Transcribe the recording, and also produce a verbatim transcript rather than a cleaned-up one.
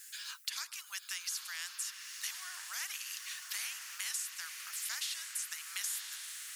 Talking with these friends, they weren't ready. They missed their professions. They missed